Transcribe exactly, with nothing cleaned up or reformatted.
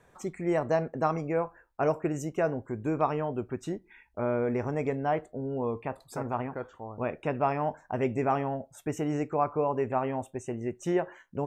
particulière d'Armiger, alors que les Zika n'ont que deux variants de petits, euh, les Renegade Knight ont euh, quatre ou cinq variants. quatre, je crois, ouais. Ouais, quatre variants avec des variants spécialisés corps à corps, des variants spécialisés tir. Donc